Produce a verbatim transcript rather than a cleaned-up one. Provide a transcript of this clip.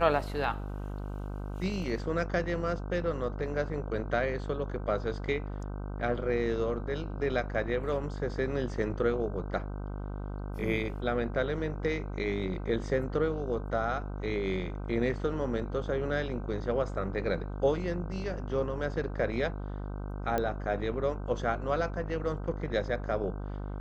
a la ciudad. Sí, es una calle más, pero no tengas en cuenta eso. Lo que pasa es que alrededor del, de la calle Broms es en el centro de Bogotá. Eh, lamentablemente, eh, el centro de Bogotá, eh, en estos momentos hay una delincuencia bastante grande. Hoy en día yo no me acercaría a la calle Broms, o sea, no a la calle Broms porque ya se acabó,